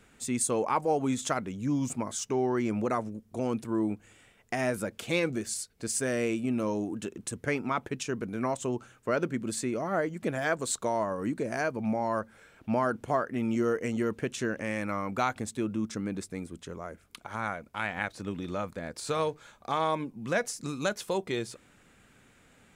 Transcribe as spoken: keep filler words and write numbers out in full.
See, so I've always tried to use my story and what I've gone through as a canvas to say, you know, to, to paint my picture, but then also for other people to see, all right, you can have a scar or you can have a mar, marred part in your in your picture, and um, God can still do tremendous things with your life. I I absolutely love that. So um, let's let's focus